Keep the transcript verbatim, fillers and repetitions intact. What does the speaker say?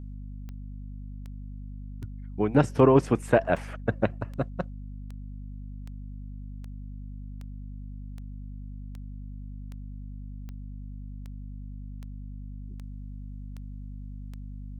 والناس ترقص وتسقف.